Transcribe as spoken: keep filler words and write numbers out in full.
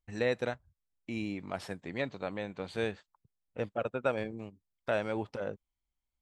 letra y más sentimiento también. Entonces, en parte también, también me gusta.